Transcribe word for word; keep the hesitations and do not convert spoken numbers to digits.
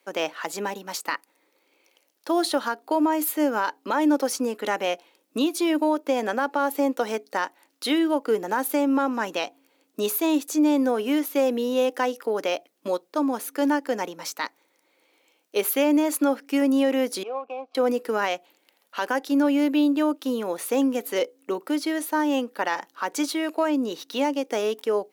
で始まりました。当初発行枚数は前の年に比べ にじゅうごてんななパーセント 減ったじゅうおくななせんまんまいで、にせんななねんの郵政民営化以降で最も少なくなりました。エスエヌエス の普及による需要減少に加え、はがきの郵便料金を先月ろくじゅうさんえんからはちじゅうごえんに引き上げた影響を